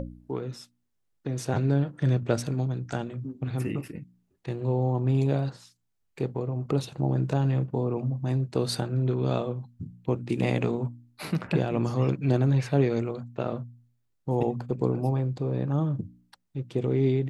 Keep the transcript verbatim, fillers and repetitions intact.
Pues pensando en el placer momentáneo, por Sí, ejemplo, sí. tengo amigas que por un placer momentáneo, por un momento se han endeudado por dinero que a lo mejor Sí, no era necesario haberlo gastado, o sí, que por un pasa. momento de no, eh, quiero ir